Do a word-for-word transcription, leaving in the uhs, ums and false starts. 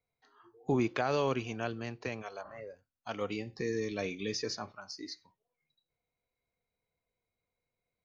Ubicado originalmente en Alameda, al oriente de la Iglesia San Francisco.